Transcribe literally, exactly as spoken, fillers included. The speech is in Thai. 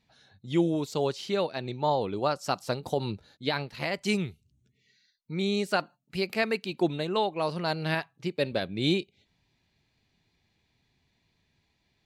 You Social Animal หรือว่าสัตว์สังคมอย่างแท้จริงมีสัตว์เพียงแค่ไม่กี่กลุ่มในโลกเราเท่านั้นฮะที่เป็นแบบนี้